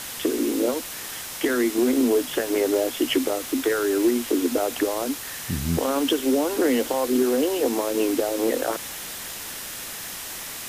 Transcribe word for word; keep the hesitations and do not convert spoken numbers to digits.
to, you know. Gary Greenwood sent me a message about the Barrier Reef is about gone. Mm-hmm. Well, I'm just wondering if all the uranium mining down here...